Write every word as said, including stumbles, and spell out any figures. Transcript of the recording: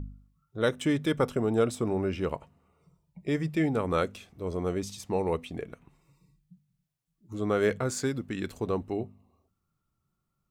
L'actualité patrimoniale selon les Gira. Éviter une arnaque dans un investissement loi Pinel. Vous en avez assez de payer trop d'impôts?